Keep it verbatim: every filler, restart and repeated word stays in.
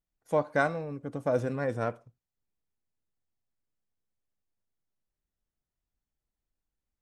focar no, no que eu tô fazendo mais rápido.